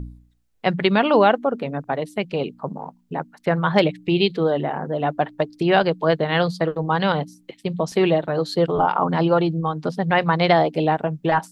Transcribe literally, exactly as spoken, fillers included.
En primer lugar, porque me parece que el- como la cuestión más del espíritu, de la, de la perspectiva que puede tener un ser humano, es, es imposible reducirla a un algoritmo, entonces no hay manera de que la reemplace.